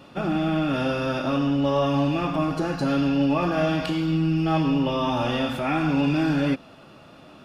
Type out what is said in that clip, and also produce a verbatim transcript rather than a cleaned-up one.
الله ما اقتتلوا ولكن الله يفعل ما